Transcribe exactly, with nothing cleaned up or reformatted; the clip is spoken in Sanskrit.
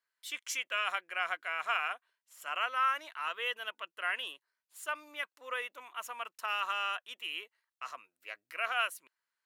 शिक्षिताः ग्राहकाः सरलानि आवेदनपत्राणि सम्यक् पूरयितुम् असमर्थाः इति अहं व्यग्रः अस्मि।